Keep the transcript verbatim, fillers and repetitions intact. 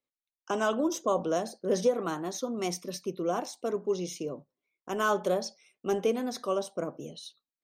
En alguns pobles, les germanes són mestres titulars per oposició; en altres, mantenen escoles pròpies.